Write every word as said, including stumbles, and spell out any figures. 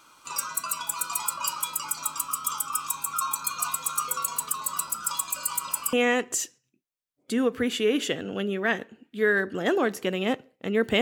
Can't do appreciation when you rent. Your landlord's getting it and you're paying.